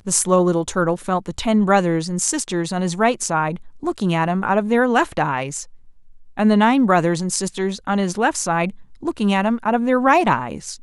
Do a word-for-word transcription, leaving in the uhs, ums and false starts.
The slow little turtle felt the ten brothers and sisters on his right side looking at him out of their left eyes, and the nine brothers and sisters on his left side looking at him out of their right eyes.